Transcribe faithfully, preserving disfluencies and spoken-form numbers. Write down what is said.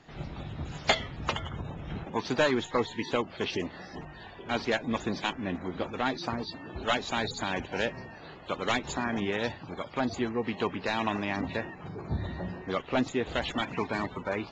Well, today was supposed to be soap fishing. As yet, nothing's happening. We've got the right size, the right size tide for it. We've got the right time of year. We've got plenty of rubby dubby down on the anchor. We've got plenty of fresh mackerel down for bait.